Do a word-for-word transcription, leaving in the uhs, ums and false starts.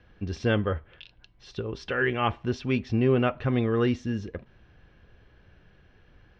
in December. So starting off this week's new and upcoming releases.